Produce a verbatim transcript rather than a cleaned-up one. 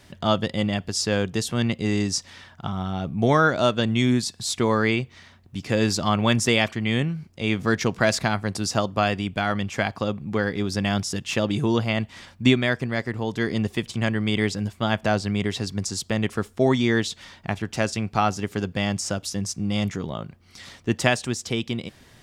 of an episode. This one is uh, more of a news story because on Wednesday afternoon, a virtual press conference was held by the Bowerman Track Club where it was announced that Shelby Houlihan, the American record holder in the fifteen hundred meters and the five thousand meters, has been suspended for four years after testing positive for the banned substance nandrolone. The test was taken